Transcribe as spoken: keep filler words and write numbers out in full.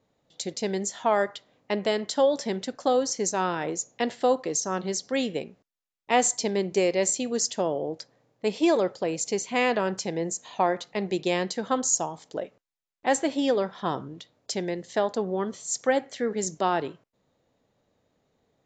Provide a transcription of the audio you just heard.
to Timon's heart, and then told him to close his eyes and focus on his breathing. As Timon did as he was told, the healer placed his hand on Timon's heart and began to hum softly. As the healer hummed, Timon felt a warmth spread through his body.